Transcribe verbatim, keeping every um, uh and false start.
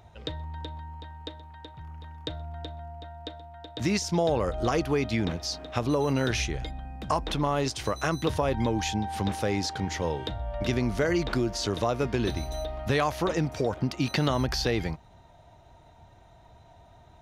These smaller, lightweight units have low inertia, optimized for amplified motion from phase control, giving very good survivability. They offer important economic saving.